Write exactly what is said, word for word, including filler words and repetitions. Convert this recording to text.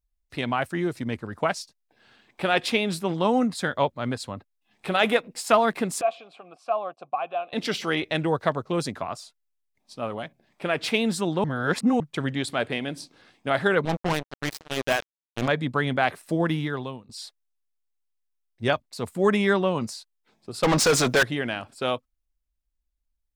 P M I for you if you make a request. Can I change the loan term? Oh, I missed one. Can I get seller concessions from the seller to buy down interest rate and or cover closing costs? That's another way. Can I change the loan to reduce my payments? You know, I heard at one point recently that they might be bringing back forty-year loans. Yep, so forty-year loans. So someone says that they're here now. So